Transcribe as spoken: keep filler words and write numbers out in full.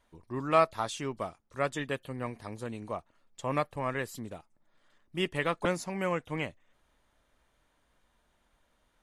룰라 다 시우바 브라질 대통령 당선인과 전화통화를 했습니다. 미 백악관은 성명을 통해